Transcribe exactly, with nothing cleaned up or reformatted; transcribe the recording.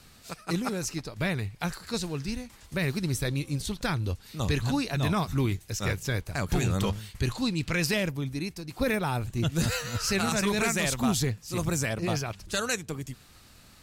E lui mi ha scritto bene, ah, cosa vuol dire? Bene, quindi mi stai insultando. No, per cui no, no lui è scherzetta. Eh, capito, no. Per cui mi preservo il diritto di querelarti se non ah, arriveranno se scuse. Se lo preserva. Esatto. Cioè non è detto che ti